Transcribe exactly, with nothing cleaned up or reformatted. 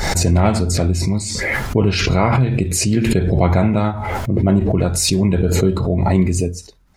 Nationalsozialismus wurde Sprache gezielt für Propaganda und Manipulation der Bevölkerung eingesetzt.